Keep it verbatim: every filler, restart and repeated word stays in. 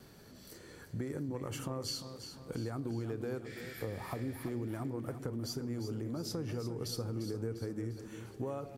بأنه الأشخاص اللي عندهم ولادات حديثة واللي عمرهم أكثر من سنة واللي ما سجلوا قصة هالولادات هيدي و